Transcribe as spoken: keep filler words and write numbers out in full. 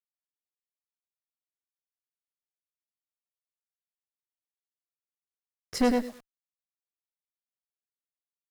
Tüh.